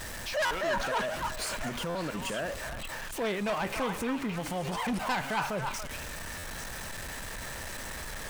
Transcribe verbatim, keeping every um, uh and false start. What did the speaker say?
I'm killing the jet. Wait, no, I killed three people full blind that round.